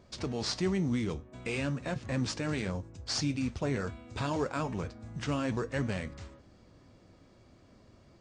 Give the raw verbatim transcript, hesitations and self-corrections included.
adjustable steering wheel, A M F M stereo, C D player, power outlet, driver airbag.